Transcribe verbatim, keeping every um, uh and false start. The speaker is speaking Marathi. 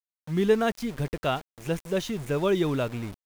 मिलनाची घटका जसजशी जवळ येऊ लागली.